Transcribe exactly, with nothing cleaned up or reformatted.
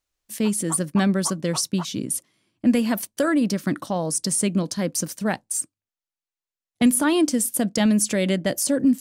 faces of members of their species, and they have thirty different calls to signal types of threats. And scientists have demonstrated that certain